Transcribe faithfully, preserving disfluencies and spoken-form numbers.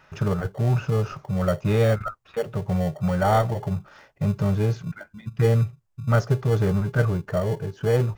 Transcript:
mucho los recursos, como la tierra, ¿cierto? Como, como el agua, como... entonces realmente más que todo se ve muy perjudicado el suelo.